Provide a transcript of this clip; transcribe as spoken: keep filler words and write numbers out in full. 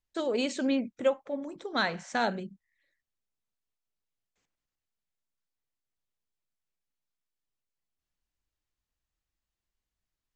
Isso, isso me preocupou muito mais, sabe?